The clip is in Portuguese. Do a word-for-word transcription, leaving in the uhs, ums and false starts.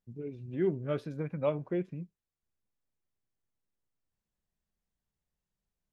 dois mil, mil novecentos e noventa e nove, uma coisa assim.